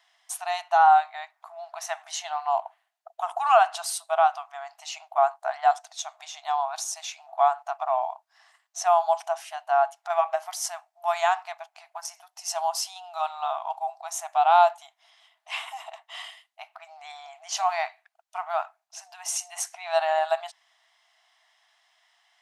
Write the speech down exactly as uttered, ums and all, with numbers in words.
stretta che comunque si avvicinano. Qualcuno l'ha già superato, ovviamente cinquanta, gli altri ci avviciniamo verso i cinquanta, però siamo molto affiatati. Poi vabbè, forse voi anche perché quasi tutti siamo single o comunque separati e quindi diciamo che proprio se dovessi descrivere la mia